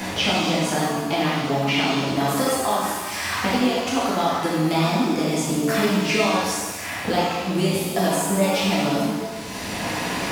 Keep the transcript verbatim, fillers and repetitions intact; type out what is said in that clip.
Sean Jensen, and I'm Wong Xiaolin. Now, first off, I think I talk about the man that has been cutting jobs like with a sledgehammer.